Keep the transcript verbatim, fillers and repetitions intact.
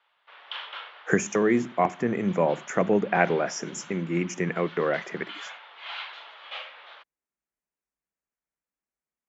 Her stories often involve troubled adolescents engaged in outdoor activities.